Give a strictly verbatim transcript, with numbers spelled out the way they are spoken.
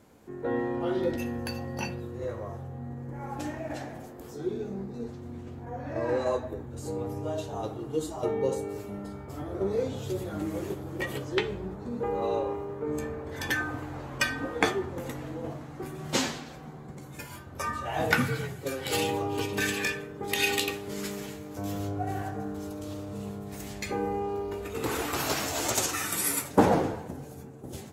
بس ما تطلعش عدو، دوس على البسط. ايش يعني اه مش عارف